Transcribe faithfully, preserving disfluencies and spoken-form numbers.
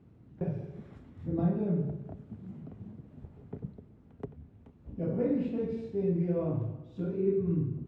Gemeinde, der Predigtext, den wir soeben